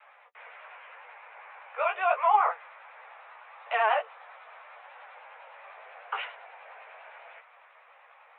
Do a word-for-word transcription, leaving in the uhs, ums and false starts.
Go do it more. Ed?